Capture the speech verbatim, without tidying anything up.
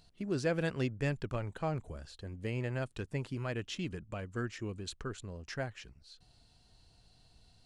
He was evidently bent upon conquest and vain enough to think he might achieve it by virtue of his personal attractions.